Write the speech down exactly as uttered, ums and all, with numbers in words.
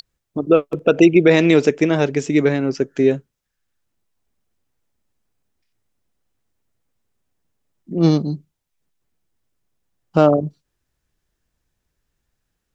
मतलब पति की बहन नहीं हो सकती ना, हर किसी की बहन हो सकती है। हम्म। हाँ।